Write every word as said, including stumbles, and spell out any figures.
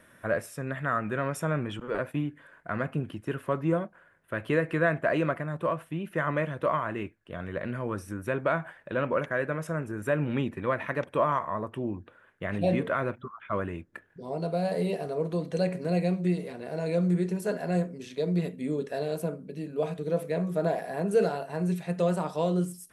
على اساس ان احنا عندنا مثلا مش بيبقى فيه اماكن كتير فاضيه، فكده كده انت اي مكان هتقف فيه في عماير هتقع عليك، يعني لان هو الزلزال بقى اللي انا بقولك عليه ده مثلا زلزال مميت، اللي هو الحاجه بتقع على طول، يعني حلو. البيوت قاعده بتقع حواليك. ما هو انا بقى ايه، انا برضو قلت لك ان انا جنبي، يعني انا جنبي بيتي مثلا، انا مش جنبي بيوت، انا مثلا بيتي لوحده كده في جنب، فانا هنزل ع- هنزل في حته واسعه خالص.